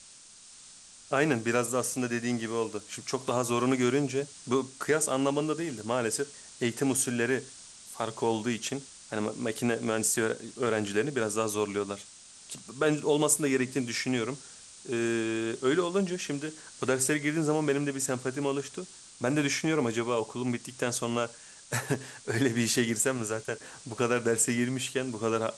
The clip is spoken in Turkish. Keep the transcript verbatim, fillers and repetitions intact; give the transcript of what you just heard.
Aynen, biraz da aslında dediğin gibi oldu. Şimdi çok daha zorunu görünce, bu kıyas anlamında değildi maalesef. Eğitim usulleri farkı olduğu için hani ma- makine mühendisliği öğre- öğrencilerini biraz daha zorluyorlar. Ki ben olmasını da gerektiğini düşünüyorum. Ee, öyle olunca şimdi bu derslere girdiğim zaman benim de bir sempatim oluştu. Ben de düşünüyorum, acaba okulum bittikten sonra öyle bir işe girsem mi, zaten bu kadar derse girmişken, bu kadar ha-